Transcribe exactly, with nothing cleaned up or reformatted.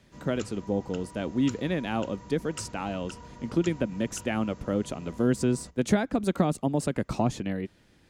credit to the vocals that weave in and out of different styles, including the mixed down approach on the verses. The track comes across almost like a cautionary